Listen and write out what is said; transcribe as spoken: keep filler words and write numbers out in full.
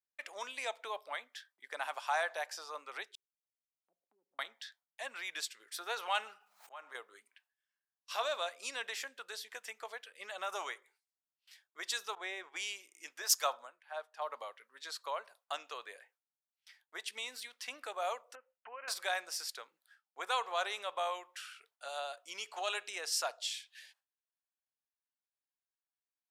it only up to a point. You can have higher taxes on the rich point and redistribute. So there's one, one way of doing it. However, in addition to this, you can think of it in another way, which is the way we in this government have thought about it, which is called Antodaya, which means you think about the poorest guy in the system without worrying about uh, inequality as such.